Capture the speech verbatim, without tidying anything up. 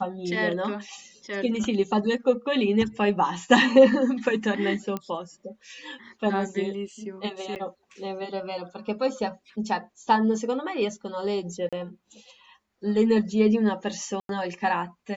famiglia, no? Certo, certo. Quindi sì, gli fa due coccoline e poi basta, poi torna al suo posto. Però Ah, sì, bellissimo, è sì. vero, è vero, è vero, perché poi si, aff- cioè, stanno, secondo me riescono a leggere l'energia di una persona o il carattere